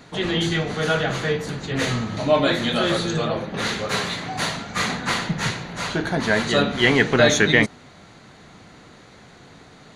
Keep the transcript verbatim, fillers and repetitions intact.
近的一点五倍到两倍之间。嗯，慢慢延长三十段了。所以看起来盐盐也不能随便。